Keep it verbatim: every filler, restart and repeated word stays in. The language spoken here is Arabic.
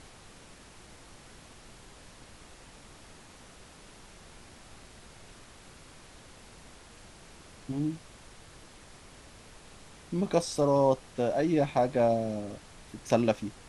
مم. مكسرات، اي حاجة تتسلى فيها.